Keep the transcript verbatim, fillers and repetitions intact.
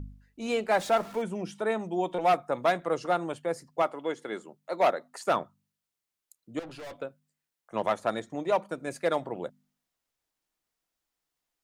e encaixar depois um extremo do outro lado também para jogar numa espécie de quatro dois três um. Agora, questão. Diogo Jota, que não vai estar neste Mundial, portanto nem sequer é um problema.